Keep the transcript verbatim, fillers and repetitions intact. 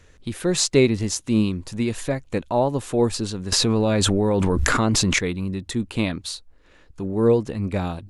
He first stated his theme to the effect that all the forces of the civilized world were concentrating into two camps, the world and God.